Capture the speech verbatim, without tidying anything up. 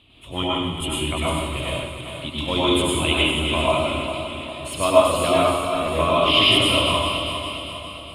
Freunden zusammen, die Treue zum eigenen waren. Es war das Jahr, er war Schicksal.